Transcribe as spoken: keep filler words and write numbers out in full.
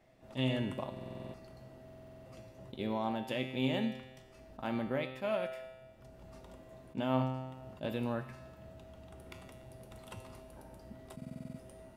And bum. You wanna take me in? I'm a great cook. No, that didn't work.